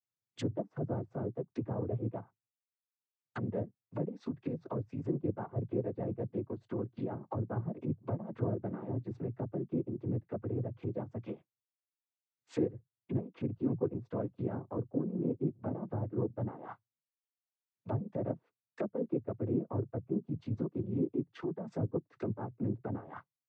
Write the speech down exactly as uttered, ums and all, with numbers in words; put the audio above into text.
जो दस हजार साल तक टिकाऊ रहेगा। अंदर बड़े सूटकेस और सीजन के बाहर के रजाई गद्दे को स्टोर किया और बाहर एक बड़ा ड्रॉअर बनाया जिसमें कपल के इंटीमेट कपड़े रखे जा सके। फिर नई खिड़कियों को इंस्टॉल किया और कोने में एक बड़ा वार्डरोब बनाया। बाईं तरफ कपल के कपड़े और पत्नी की चीजों के लिए एक छोटा सा गुप्त कंपार्टमेंट बनाया।